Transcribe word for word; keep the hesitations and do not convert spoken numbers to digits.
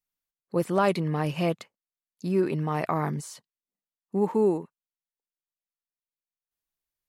With light in my head, you in my arms. Woohoo!